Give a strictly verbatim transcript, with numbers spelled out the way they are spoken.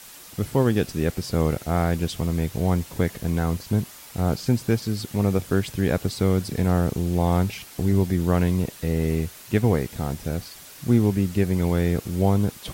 Before we get to the episode, I just want to make one quick announcement. Uh, since this is one of the first three episodes in our launch, we will be running a giveaway contest. We will be giving away one